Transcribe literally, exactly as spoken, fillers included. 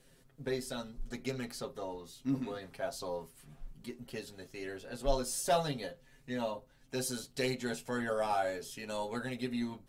based on the gimmicks of those, mm-hmm. of William Castle, of getting kids in the theaters, as well as selling it. You know, this is dangerous for your eyes. You know, we're going to give you